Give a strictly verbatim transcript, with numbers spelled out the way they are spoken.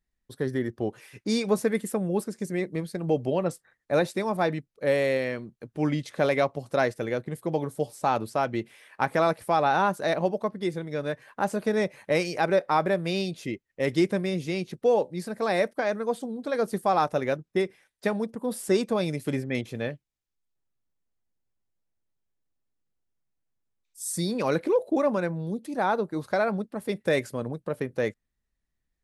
Músicas dele, pô. E você vê que são músicas que, mesmo sendo bobonas, elas têm uma vibe é, política legal por trás, tá ligado? Que não fica um bagulho forçado, sabe? Aquela que fala, ah, é Robocop gay, se não me engano, né? Ah, só que, né? É, abre, abre a mente, é gay também é gente. Pô, isso naquela época era um negócio muito legal de se falar, tá ligado? Porque tinha muito preconceito ainda, infelizmente, né? Sim, olha que loucura, mano. É muito irado. Os caras eram muito pra Fentex, mano. Muito pra Fentex.